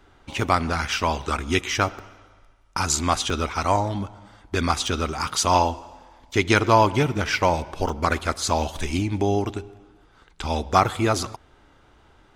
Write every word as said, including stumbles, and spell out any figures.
که بنده اش را در یک شب از مسجد الحرام به مسجد الاقصی که گرداگردش را پر برکت ساخته ایم برد تا برخی از